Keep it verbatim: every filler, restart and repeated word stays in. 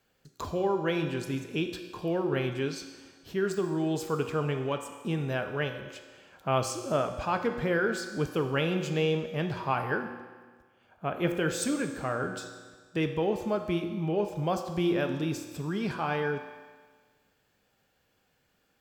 Core ranges, these eight core ranges, here's the rules for determining what's in that range. Uh, uh, pocket pairs with the range name and higher. Uh, if they're suited cards, they both must be, both must be at least three higher